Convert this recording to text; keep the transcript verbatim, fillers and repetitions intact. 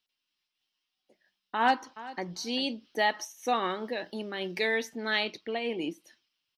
Add a G Dep song in my Girls Night playlist.